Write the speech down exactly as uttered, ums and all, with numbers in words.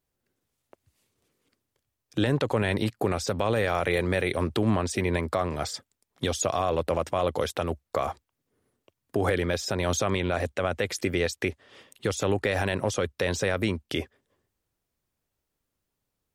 Lentokoneen ikkunassa Balearien meri on tumman sininen kangas, jossa aallot ovat valkoista nukkaa. Puhelimessani on Samin lähettävä tekstiviesti, jossa lukee hänen osoitteensa ja vinkki.